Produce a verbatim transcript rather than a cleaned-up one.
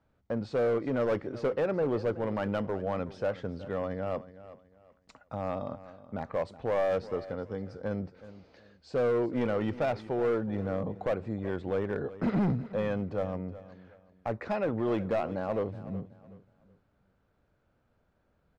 And so, you know, like, so anime was like one of my number one obsessions growing up. Uh, Macross Plus, those kind of things. And so, you know, you fast forward, you know, quite a few years later, and um, I'd kind of really gotten out of